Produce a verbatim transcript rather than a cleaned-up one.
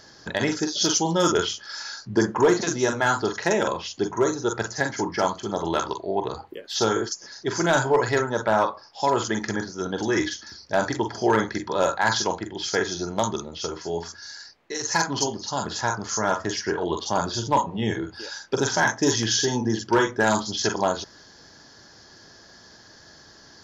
And any physicist will know this. The greater the amount of chaos, the greater the potential jump to another level of order. Yes. So if, if we're now hearing about horrors being committed in the Middle East, and people pouring people uh, acid on people's faces in London and so forth, it happens all the time. It's happened throughout history all the time. This is not new. Yeah. But the fact is, you're seeing these breakdowns in civilization.